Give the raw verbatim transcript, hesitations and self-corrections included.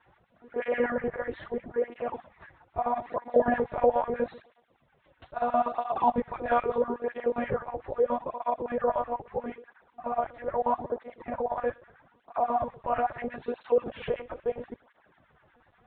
very, very sweet radio uh, from more info on this. Uh, I'll be putting out another video later, hopefully, uh, later on, hopefully, uh, giving a lot more detail on it. Uh, but I think this is sort of the shape of things.